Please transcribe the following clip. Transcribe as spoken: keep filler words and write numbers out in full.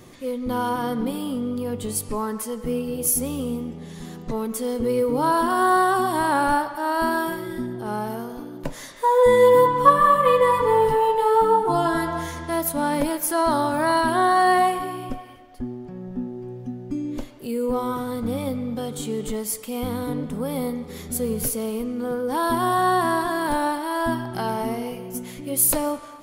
You're not mean, you're just born to be seen, born to be wild. A little party never hurt no one, that's why it's alright. You want in, but you just can't win, so you stay in the lights. You're so